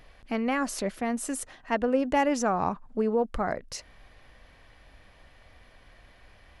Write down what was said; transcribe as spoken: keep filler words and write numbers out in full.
And now, Sir Francis, I believe that is all. We will part.